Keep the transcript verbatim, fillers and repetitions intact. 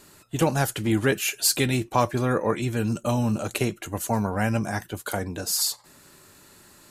You don't have to be rich, skinny, popular, or even own a cape to perform a random act of kindness.